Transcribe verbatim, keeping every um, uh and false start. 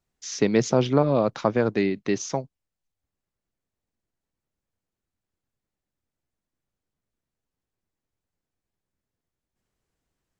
ces messages-là à travers des, des sons.